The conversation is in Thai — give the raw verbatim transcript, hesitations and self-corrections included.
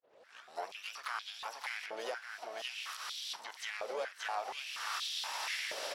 หนูอยากหนูอยากหยุดยาวด้วยยาวด้วย